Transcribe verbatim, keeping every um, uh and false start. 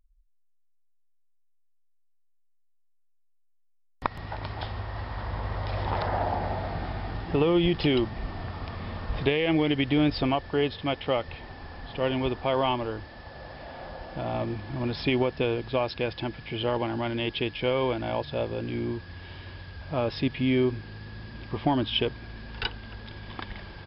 Hello YouTube. Today I'm going to be doing some upgrades to my truck, starting with a pyrometer. Um, I want to see what the exhaust gas temperatures are when I'm running H H O, and I also have a new uh, C P U performance chip.